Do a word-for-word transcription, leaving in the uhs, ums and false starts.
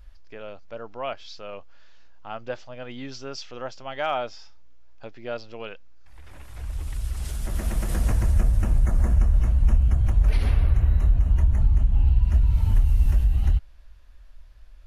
get a better brush. So I'm definitely going to use this for the rest of my guys. Hope you guys enjoyed it.